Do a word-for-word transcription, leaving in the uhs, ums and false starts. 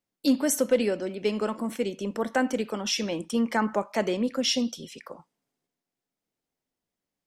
In questo periodo gli vengono conferiti importanti riconoscimenti in campo accademico e scientifico.